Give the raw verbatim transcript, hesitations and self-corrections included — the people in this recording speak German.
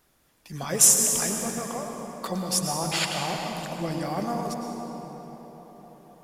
Die meisten Einwanderer kommen aus nahen Staaten wie Guyana,